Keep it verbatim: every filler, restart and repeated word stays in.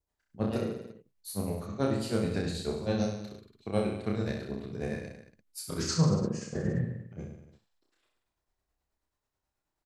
また、そのかかる費用に対してお金が取られ、取れないってことで、疲れて、そうなんですね。はい。